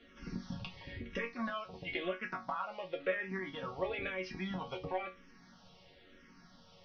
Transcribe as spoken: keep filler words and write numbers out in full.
Taking note, you can look at the bottom of the bed here. You get a really nice view of the crust.